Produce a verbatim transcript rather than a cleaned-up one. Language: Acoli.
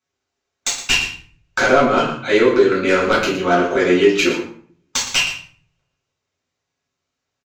Karama aye obedo nino ma kinywalo kwede Yecu.